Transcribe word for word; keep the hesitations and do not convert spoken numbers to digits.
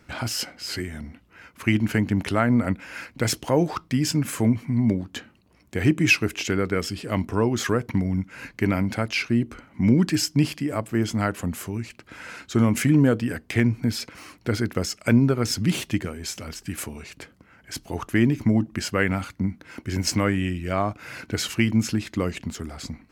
Hass säen. Frieden fängt im Kleinen an. Das braucht diesen Funken Mut. Der Hippie-Schriftsteller, der sich Ambrose Redmoon genannt hat, schrieb, Mut ist nicht die Abwesenheit von Furcht, sondern vielmehr die Erkenntnis, dass etwas anderes wichtiger ist als die Furcht. Es braucht wenig Mut bis Weihnachten, bis ins neue Jahr, das Friedenslicht leuchten zu lassen.